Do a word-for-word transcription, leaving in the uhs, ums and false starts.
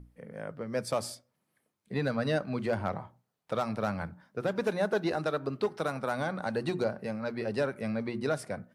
medsos. Ini namanya mujaharah, terang-terangan. Tetapi ternyata di antara bentuk terang-terangan ada juga yang Nabi ajar, yang Nabi jelaskan.